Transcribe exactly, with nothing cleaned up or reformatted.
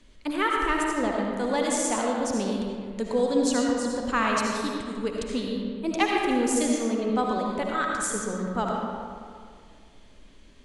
At half past eleven, the lettuce salad was made, the golden circles of the pies were heaped with whipped cream, and everything was sizzling and bubbling that ought to sizzle and bubble.